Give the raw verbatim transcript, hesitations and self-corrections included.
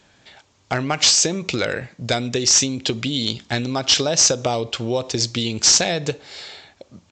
are much simpler than they seem to be, and much less about what is being said,